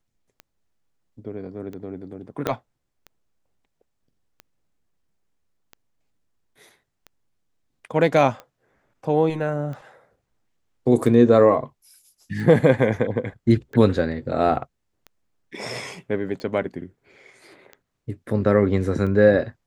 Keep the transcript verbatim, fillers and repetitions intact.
どれだ、どれだ、どれだ、どれだ。これか。これか。遠いな。遠くねえだろ。一本じゃねえか。やべ、めっちゃバレてる。一本だろ、銀座線で。